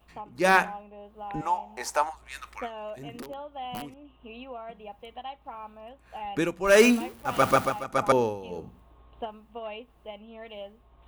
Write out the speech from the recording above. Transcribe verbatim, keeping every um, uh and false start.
Ya no estamos viendo por el momento. Pero por ahí,